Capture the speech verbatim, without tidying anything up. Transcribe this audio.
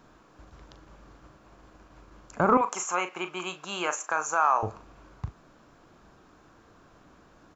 руки свои прибереги я сказал